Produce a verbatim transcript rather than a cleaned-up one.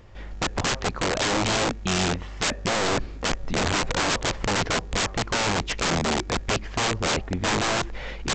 The particle element is uh, that you have a lot of photo particle which can be a pixel like videos.